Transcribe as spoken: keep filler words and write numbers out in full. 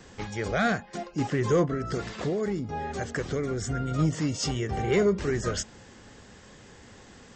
и дела, и предобрый тот корень, от которого знаменитое сие древо произошло.